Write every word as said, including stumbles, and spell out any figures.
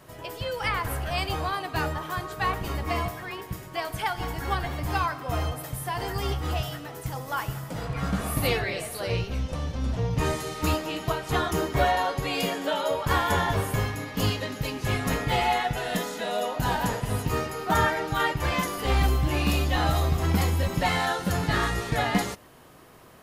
If you ask anyone about the hunchback in the belfry, they'll tell you that one of the gargoyles suddenly came to life. Seriously. We keep watch on the world below us, even things you would never show us. Far and wide we're simply known as the Bells of Notre.